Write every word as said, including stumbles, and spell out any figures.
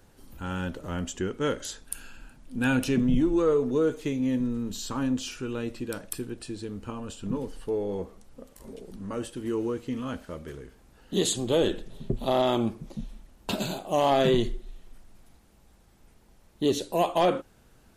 And I'm Stuart Burks. Now, Jim, you were working in science-related activities in Palmerston North for most of your working life, I believe. Yes, indeed. Um, I yes, I, I